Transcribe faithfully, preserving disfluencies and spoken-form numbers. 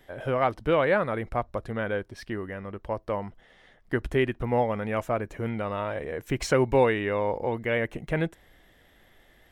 Hur allt började när din pappa tog med dig ut i skogen och du pratade om gå upp tidigt på morgonen, göra färdigt hundarna, fixa O'boy och, och grejer. Kan, kan du inte...